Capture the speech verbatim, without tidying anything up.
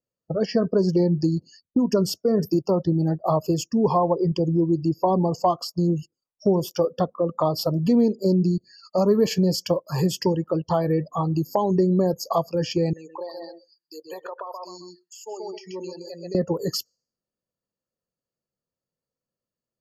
Russian President the Putin spent the thirty minutes of his two-hour interview with the former Fox News host Tucker Carlson, giving in the revisionist historical tirade on the founding myths of Russia and Ukraine, the breakup of the Soviet Union and NATO,